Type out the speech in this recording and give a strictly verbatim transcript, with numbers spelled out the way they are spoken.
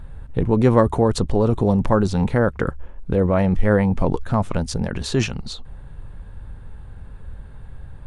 It will give our courts a political and partisan character, thereby impairing public confidence in their decisions.